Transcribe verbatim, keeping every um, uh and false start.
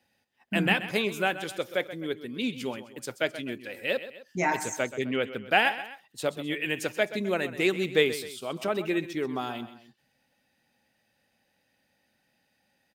And that pain's not just affecting you at the knee joint. It's affecting you at the hip. Yes. It's affecting you at the back. It's affecting you, and it's affecting you on a daily basis. So I'm trying to get into your mind.